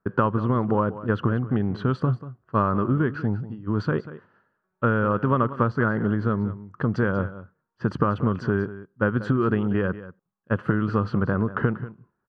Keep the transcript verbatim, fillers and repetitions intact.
Der var på et tidspunkt, hvor jeg skulle hente min søster fra noget udveksling i U S A. Øh, og det var nok første gang, jeg ligesom kom til at sætte spørgsmål til, hvad betyder det egentlig at, at føle sig som et andet køn?